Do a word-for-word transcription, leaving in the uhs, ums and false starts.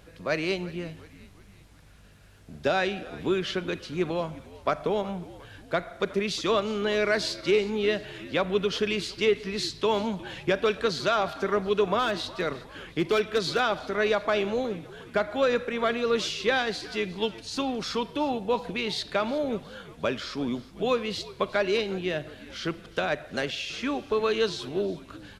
творенье. Дай вышагать его, потом, как потрясенное растение, я буду шелестеть листом. Я только завтра буду мастер, и только завтра я пойму, какое привалило счастье глупцу, шуту, бог весть кому, большую повесть поколенья шептать, нащупывая звук